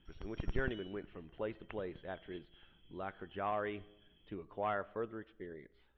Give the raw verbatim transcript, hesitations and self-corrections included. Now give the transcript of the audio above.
in which a journeyman went from place to place after his Lakrajari to acquire further experience.